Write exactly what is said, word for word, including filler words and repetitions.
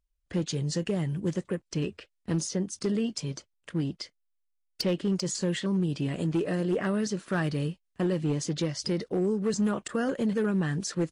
Pigeons again with a cryptic, and since deleted, tweet. Taking to social media in the early hours of Friday, Olivia suggested all was not well in her romance with